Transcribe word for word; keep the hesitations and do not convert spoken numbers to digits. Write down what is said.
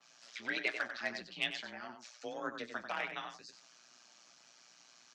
three different kinds of cancer now, four different diagnoses.